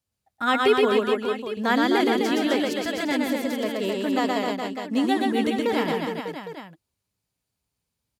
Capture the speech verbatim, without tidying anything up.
അടിപൊളി നല്ല രുചിയുള്ള ഇഷ്ടത്തിനനുസരിച്ചുള്ള കേക്ക് ഉണ്ടാക്കാൻ നിങ്ങൾ മിടുക്കരാണ്.